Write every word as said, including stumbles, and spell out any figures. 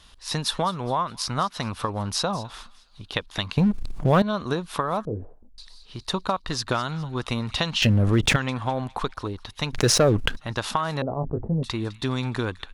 Since one wants nothing for oneself, he kept thinking, why not live for others? He took up his gun with the intention of returning home quickly to think this out and to find an opportunity of doing good.